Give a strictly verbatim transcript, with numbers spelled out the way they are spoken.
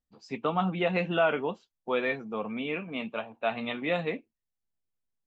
Si tomas viajes largos, puedes dormir mientras estás en el viaje